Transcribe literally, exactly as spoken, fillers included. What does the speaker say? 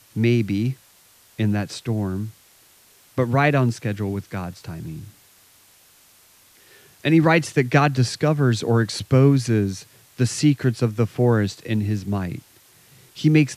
maybe, in that storm, but right on schedule with God's timing. And he writes that God discovers or exposes the secrets of the forest in his might. He makes